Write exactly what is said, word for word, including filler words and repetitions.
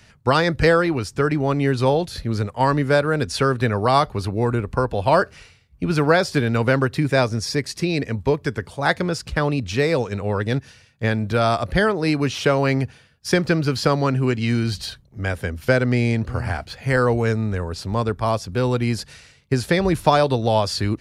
Brian Perry was thirty-one years old. He was an Army veteran, had served in Iraq, was awarded a Purple Heart. He was arrested in November two thousand sixteen and booked at the Clackamas County Jail in Oregon, and uh, apparently was showing symptoms of someone who had used methamphetamine, perhaps heroin. There were some other possibilities. His family filed a lawsuit.